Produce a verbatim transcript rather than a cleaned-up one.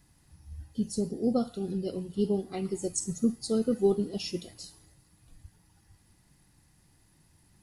Die zur Beobachtung in der Umgebung eingesetzten Flugzeuge wurden erschüttert.